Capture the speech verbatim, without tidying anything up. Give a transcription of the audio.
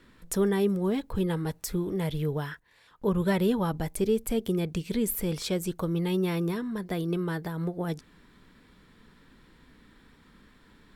Tuna imwe kwina matu na riua. Urugari wambatirite nginya degree Celsius ikumi na inyanya mathaa-ini ma thaa mugwanja.